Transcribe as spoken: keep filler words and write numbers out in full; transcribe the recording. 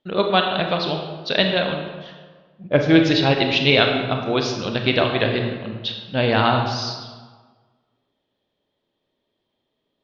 Und irgendwann einfach so zu Ende und er fühlt sich halt im Schnee am, am wohlsten und dann geht er auch wieder hin und naja, es